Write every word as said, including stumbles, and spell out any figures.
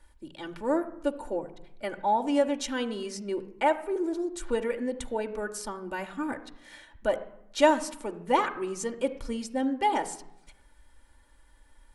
The emperor, the court, and all the other Chinese knew every little twitter in the toy bird song by heart, but just for that reason it pleased them best.